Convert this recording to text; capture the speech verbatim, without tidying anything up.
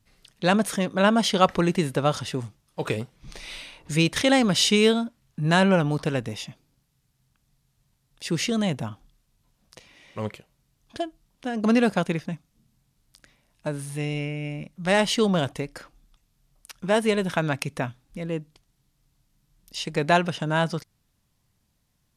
למה, צריכים, למה השירה פוליטית זה דבר חשוב? אוקיי. והיא התחילה עם השיר נע לו למות על הדשא. שהוא שיר נהדר. לא מכיר. כן, גם אני לא הכרתי לפני. אז, והיה שיעור מרתק. ואז ילד אחד מהכיתה, ילד שגדל בשנה הזאת,